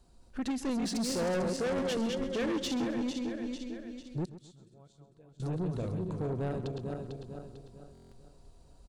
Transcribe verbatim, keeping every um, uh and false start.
Pretty things to sell, very cheap, very cheap. The window called out.